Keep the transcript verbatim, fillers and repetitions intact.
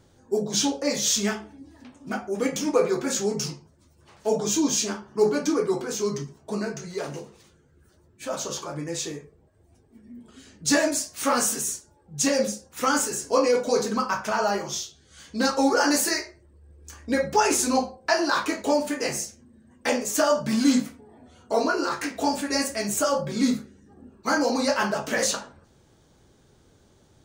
oguso esua na obeduru ba bi opese oduru oguso usua na obeduru ba bi opese oduru konadu yi ado sha subscribe na share James Francis James Francis on e coach ni ma Accra Lions na owura ne say ne boys no e lack confidence and self belief or man lack confidence and self belief when omo ye under pressure